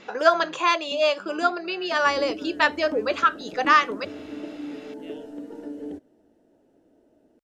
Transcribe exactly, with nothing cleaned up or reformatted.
เรื่องมันแค่นี้เองคือเรื่องมันไม่มีอะไรเลยพี่แป๊บเดียวหนูไม่ทำอีกก็ได้หนูไม่